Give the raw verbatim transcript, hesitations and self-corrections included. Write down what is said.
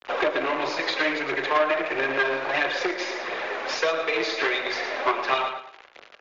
I've got the normal six strings of the guitar neck, and then uh, I have six sub bass strings on top.